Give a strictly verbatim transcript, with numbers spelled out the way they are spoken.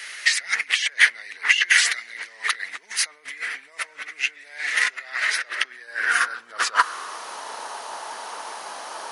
Z trzech najlepszych z danego okręgu stanowi nową drużynę, która startuje w eliminacjach.